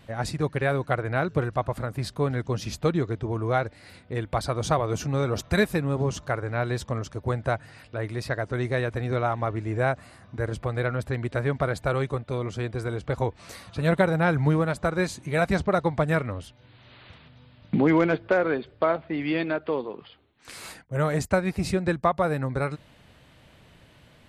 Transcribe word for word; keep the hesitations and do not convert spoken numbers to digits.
Ha sido creado cardenal por el Papa Francisco en el consistorio que tuvo lugar el pasado sábado. Es uno de los trece nuevos cardenales con los que cuenta la Iglesia Católica y ha tenido la amabilidad de responder a nuestra invitación para estar hoy con todos los oyentes del Espejo. Señor cardenal, muy buenas tardes y gracias por acompañarnos. Muy buenas tardes, paz y bien a todos. Bueno, esta decisión del Papa de nombrar